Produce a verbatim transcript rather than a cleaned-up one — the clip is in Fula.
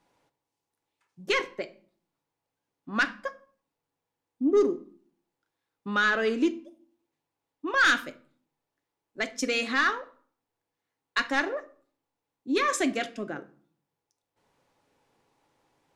gerte makka mburu maaro e liɗɗi maafe laccire haaw akarra yaasa gertogal